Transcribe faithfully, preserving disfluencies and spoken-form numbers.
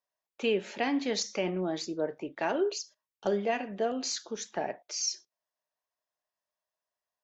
Té franges tènues i verticals al llarg dels costats.